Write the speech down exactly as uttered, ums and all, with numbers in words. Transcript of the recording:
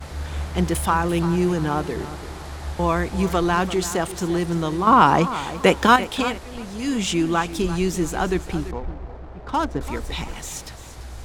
and defiling you and others. Or you've allowed yourself to live in the lie that God can't really use you like He uses other people because of your past.